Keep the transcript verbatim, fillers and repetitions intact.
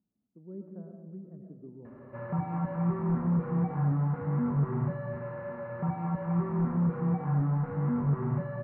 The waiter re-entered the room.